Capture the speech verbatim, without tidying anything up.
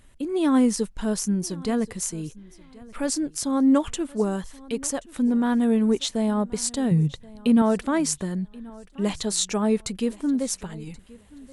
In the eyes of persons of delicacy, presents are not of worth except from the manner in which they are bestowed. In our advice, then, let us strive to give them this value.